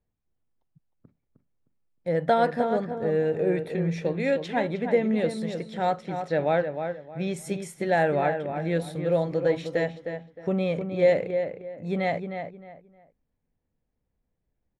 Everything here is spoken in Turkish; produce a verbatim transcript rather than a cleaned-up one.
E, daha kalın e, öğütülmüş oluyor. Çay gibi demliyorsun. İşte kağıt filtre var. V altmışlar var biliyorsundur. Onda da işte Huni'ye yine